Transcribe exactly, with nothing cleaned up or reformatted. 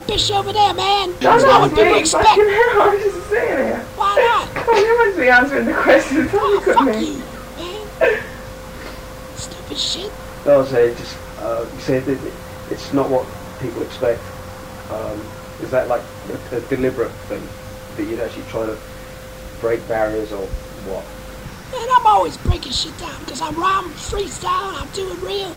fish over there, man. That's not what you expect. Hell, I'm just saying it. Why not? Oh, you must be answering the questions. Oh, fuck me. you, man. Stupid shit. No, I say just uh, you said that it's not what people expect. Um, is that like a, a deliberate thing that you'd actually try to break barriers or what? Man, I'm always breaking shit down because I'm rhyming, freestyling, I'm doing real.